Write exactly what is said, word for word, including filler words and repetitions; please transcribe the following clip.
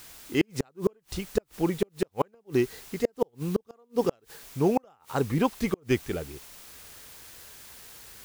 এই জাদুঘরের ঠিকঠাক পরিচর্যা হয় না বলে এটা এত অন্ধকার অন্ধকার নোংরা আর বিরক্তিকর দেখতে লাগে।